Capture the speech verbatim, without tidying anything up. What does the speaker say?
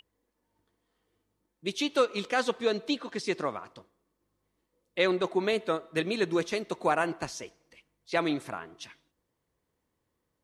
Vi cito il caso più antico che si è trovato. È un documento del milleduecentoquarantasette. Siamo in Francia.